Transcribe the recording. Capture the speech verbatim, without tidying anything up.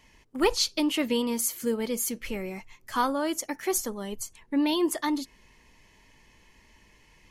Which intravenous fluid is superior, colloids or crystalloids, remains undetermined.